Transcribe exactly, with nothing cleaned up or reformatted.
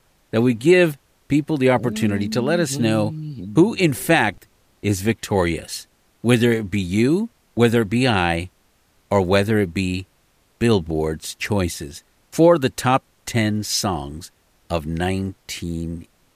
that we give people the opportunity to let us know who, in fact, is victorious, whether it be you, whether it be I, or whether it be Billboard's choices for the top ten songs of nineteen